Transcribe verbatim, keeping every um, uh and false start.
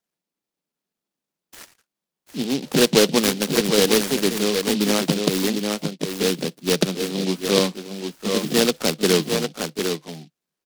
Uh-huh. Se puede poner una crema de leche, de hecho combina bastante bien, combina bastante bien. Ya pronto es un gusto, es un gusto, es local, pero, local, pero con